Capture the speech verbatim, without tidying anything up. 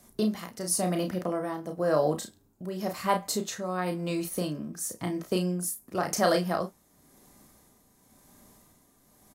impacted so many people around the world, we have had to try new things, and things like telehealth.